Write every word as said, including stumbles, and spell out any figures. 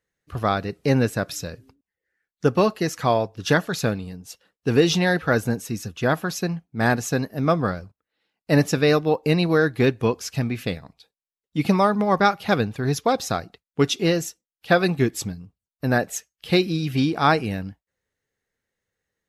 provided in this episode. The book is called The Jeffersonians, The Visionary Presidencies of Jefferson, Madison, and Monroe, and it's available anywhere good books can be found. You can learn more about Kevin through his website, which is Kevin Gutzman, and that's K E V I N